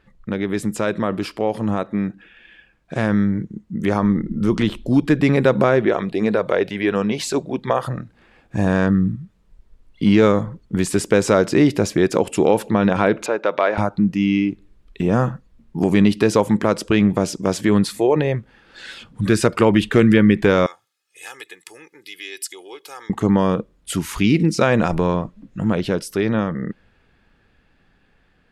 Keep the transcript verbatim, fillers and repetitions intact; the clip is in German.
einer gewissen Zeit mal besprochen hatten. Ähm, wir haben wirklich gute Dinge dabei, wir haben Dinge dabei, die wir noch nicht so gut machen. Ähm, ihr wisst es besser als ich, dass wir jetzt auch zu oft mal eine Halbzeit dabei hatten, die, ja, wo wir nicht das auf den Platz bringen, was, was wir uns vornehmen. Und deshalb, glaube ich, können wir mit der, ja, mit den Punkten, die wir jetzt geholt haben, können wir zufrieden sein. Aber nochmal, ich als Trainer,